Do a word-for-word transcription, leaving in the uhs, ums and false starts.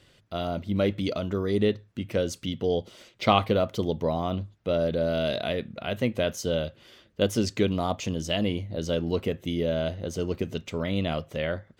Um, he might be underrated because people chalk it up to LeBron, but uh, I I think that's a that's as good an option as any. As I look at the uh, as I look at the terrain out there,